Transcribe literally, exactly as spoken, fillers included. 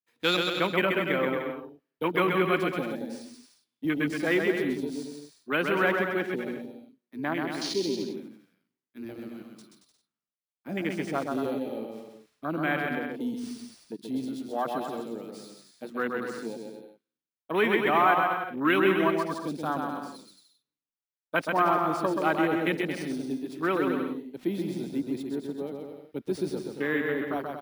Doesn't, don't get up and go. Don't go do a bunch of things. You have been saved with Jesus, resurrected with him, and now you're sitting with him in the heavenly realms. I think it's this idea of unimaginable peace that Jesus washes over us as we're able to sit. I believe that God really wants to spend time with us. That's why this whole idea of intimacy, it's really, Ephesians is a deeply spiritual book, but this is a very, very practical